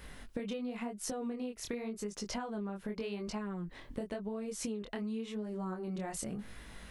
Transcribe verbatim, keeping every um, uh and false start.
Virginia had so many experiences to tell them of her day in town that the boys seemed unusually long in dressing.